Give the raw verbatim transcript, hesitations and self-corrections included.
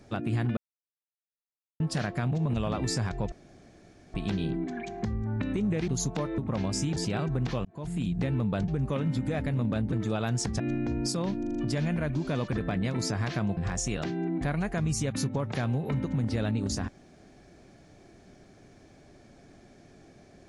Latihan cara kamu mengelola usaha kopi ini. Tim dari To Support to promosi sosial Bencol Coffee dan membantu Bencol juga akan membantu penjualan secara. So, jangan ragu kalau kedepannya usaha kamu berhasil, karena kami siap support kamu untuk menjalani usaha.